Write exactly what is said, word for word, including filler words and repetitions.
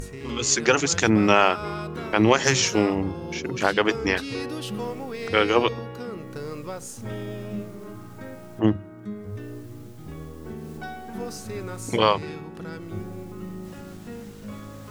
بس الجرافيكس كان كان وحش ومش مش عجبتني يعني. جرب... اه